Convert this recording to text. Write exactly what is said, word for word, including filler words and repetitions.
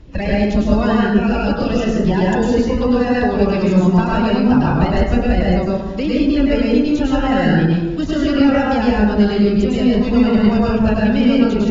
Tra i diciotto anni il traduttore si schiaccia un secondo creatore che lo smontava e montava pezzo per pezzo dei film per venti diciannove anni. Questo si è avviato nelle edizioni del nome ne può portare meno